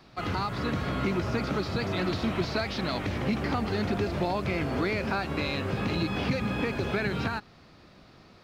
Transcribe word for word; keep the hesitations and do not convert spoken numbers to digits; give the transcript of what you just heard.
Hobson, he was six for six in the super sectional. He comes into this ball game red hot, Dan, and you couldn't pick a better time.